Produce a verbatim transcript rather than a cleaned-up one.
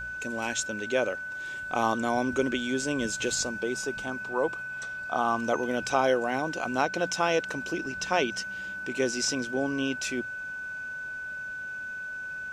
can lash them together. Um, now I'm going to be using is just some basic hemp rope um, that we're going to tie around. I'm not going to tie it completely tight because these things will need to